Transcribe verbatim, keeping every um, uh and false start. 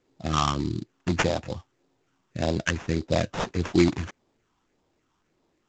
um, example. And I think that if we if